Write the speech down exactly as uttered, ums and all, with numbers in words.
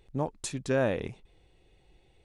Not today.